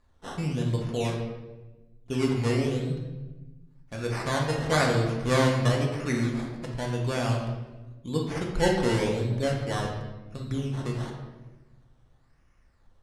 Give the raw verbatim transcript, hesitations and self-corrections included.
human before. It was wailing, and the somber shadows thrown by the trees upon the ground looked sepulchral and deathlike from being pushed.